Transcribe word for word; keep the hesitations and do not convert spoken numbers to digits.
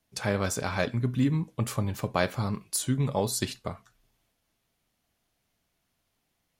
teilweise erhalten geblieben und von den vorbeifahrenden Zügen aus sichtbar.